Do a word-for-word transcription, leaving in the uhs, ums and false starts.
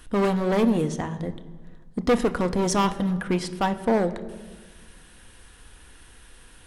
But when a lady is added, the difficulty is often increased fivefold.